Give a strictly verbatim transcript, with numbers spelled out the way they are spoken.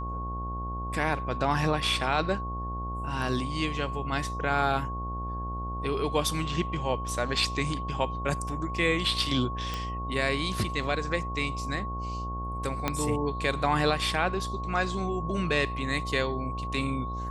Cara, pra dar uma relaxada, ali eu já vou mais pra. Eu, eu gosto muito de hip hop, sabe? Acho que tem hip hop pra tudo que é estilo. E aí, enfim, tem várias vertentes, né? Então, quando Sim. eu quero dar uma relaxada, eu escuto mais o boom bap, né? Que é o que tem